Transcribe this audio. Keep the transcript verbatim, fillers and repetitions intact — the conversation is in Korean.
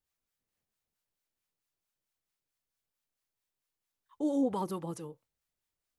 오, 오, 맞아, 맞아.